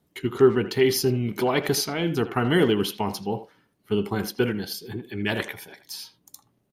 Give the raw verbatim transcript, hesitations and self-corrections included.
Cucurbitacin glycosides are primarily responsible for the plant's bitterness and emetic effects.